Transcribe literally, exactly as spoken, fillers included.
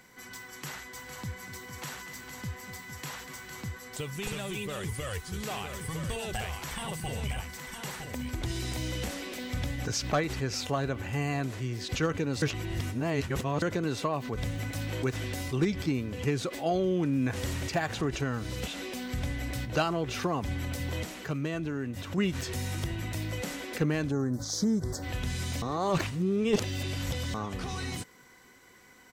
To Vino Veritas, live from Burbank, California. Despite his sleight of hand, he's jerking his jerking us off with with leaking his own tax returns. Donald Trump, Commander in Tweet, Commander in Cheat. Oh,